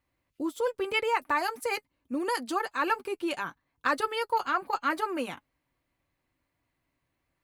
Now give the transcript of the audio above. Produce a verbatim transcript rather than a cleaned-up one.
ᱩᱥᱩᱞ ᱯᱤᱸᱰᱟᱹ ᱨᱮᱭᱟᱜ ᱛᱟᱭᱚᱢ ᱥᱮᱫ ᱱᱩᱱᱟᱹᱜ ᱡᱳᱨ ᱟᱞᱚᱢ ᱠᱤᱠᱭᱟᱹᱜᱼᱟ ᱾ ᱟᱸᱡᱚᱢᱤᱭᱟᱹ ᱠᱚ ᱟᱢ ᱠᱚ ᱟᱸᱡᱚᱢ ᱢᱮᱭᱟ ᱾